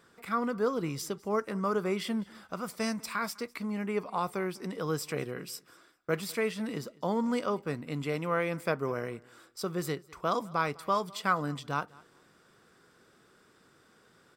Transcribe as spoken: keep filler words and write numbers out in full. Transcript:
accountability, support, and motivation of a fantastic community of authors and illustrators. Registration is only open in January and February, so visit twelve by twelve challenge dot com.